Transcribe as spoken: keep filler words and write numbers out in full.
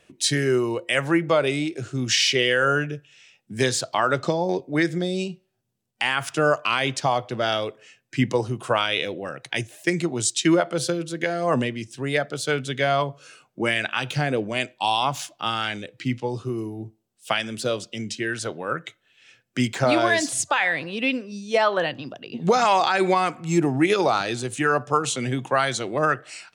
To everybody who shared this article with me after I talked about people who cry at work. I think it was two episodes ago or maybe three episodes ago when I kind of went off on people who find themselves in tears at work. Because you were inspiring. You didn't yell at anybody. Well, I want you to realize if you're a person who cries at work,